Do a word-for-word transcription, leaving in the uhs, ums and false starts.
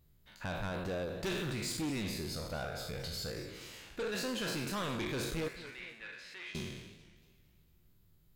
have had uh, different experiences of that, it's fair to say. But it's an interesting time because people